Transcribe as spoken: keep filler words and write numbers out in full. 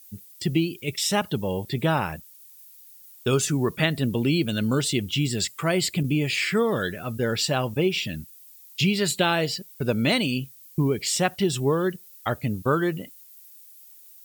to be acceptable to God. Those who repent and believe in the mercy of Jesus Christ can be assured of their salvation. Jesus dies for the many who accept his word, are converted,